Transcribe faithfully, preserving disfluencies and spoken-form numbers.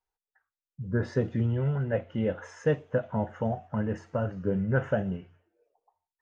De cette union naquirent sept enfants en l'espace de neuf années.